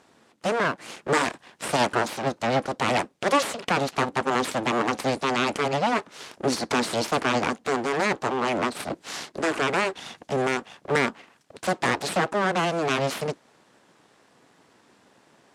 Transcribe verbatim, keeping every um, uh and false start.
でも、まあ、成功するということは、よっぽどしっかりした男の人でもがついてない限りは難しい世界だったんだなと思います。だから、今、まあ、ちょっと私は高齢になりすぎ